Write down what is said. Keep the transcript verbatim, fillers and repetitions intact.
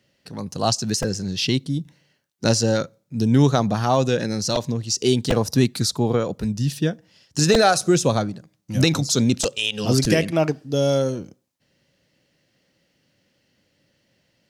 want de laatste wedstrijden zijn shaky, dat ze de nul gaan behouden en dan zelf nog eens één keer of twee keer scoren op een diefje. Dus ik denk dat Spurs wel gaat winnen. Ja, ik denk ook zo niet zo één nul of twee. Als ik kijk naar de